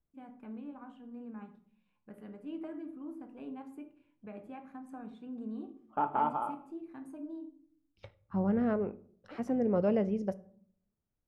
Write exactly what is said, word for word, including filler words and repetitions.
انت هتكملي العشرة جنيه اللي معاكي، بس لما تيجي تاخدي الفلوس هتلاقي نفسك بعتيها بخمسة وعشرين جنيه، فانت كسبتي خمسة جنيه. هو انا حاسه ان الموضوع لذيذ، بس